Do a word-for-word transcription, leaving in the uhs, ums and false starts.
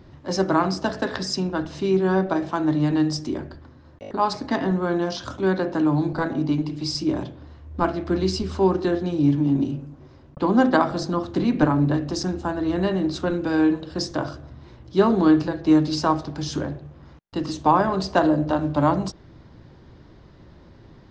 is 'n brandstigter gesien wat vure by Van Reenen steek. Plaaslike inwoners glo dat hulle hom kan identifiseer, maar die polisie vorder nie hiermee nie. Donderdag is nog drie brande tussen Van Reenen en Swinburne gestig, heel moontlik deur dieselfde persoon. Dit is baie ontstellend dan brand